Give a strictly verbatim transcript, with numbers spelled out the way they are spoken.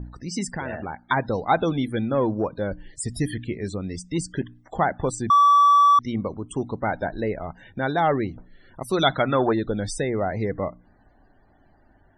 This is kind yeah. of like adult. I don't even know what the certificate is on this. This could quite possibly be, but we'll talk about that later. Now, Lowry, I feel like I know what you're going to say right here, but